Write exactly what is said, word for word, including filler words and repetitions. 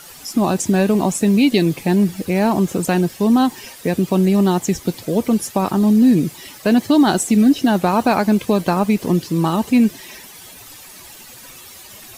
Das nur als Meldung aus den Medien kennen. Er und seine Firma werden von Neonazis bedroht, und zwar anonym. Seine Firma ist die Münchner Werbeagentur David und Martin.